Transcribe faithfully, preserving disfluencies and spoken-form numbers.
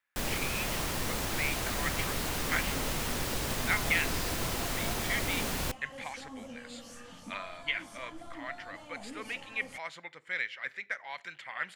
Still making it possible to finish. I think that oftentimes